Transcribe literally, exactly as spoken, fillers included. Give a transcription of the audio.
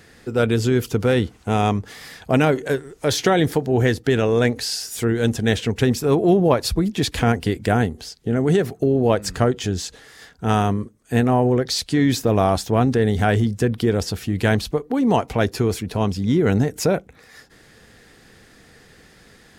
that they deserve to be. Um, I know uh, Australian football has better links through international teams. The All Whites, we just can't get games. You know, we have All Whites coaches, um, and I will excuse the last one, Danny Hay. He did get us a few games, but we might play two or three times a year, and that's it.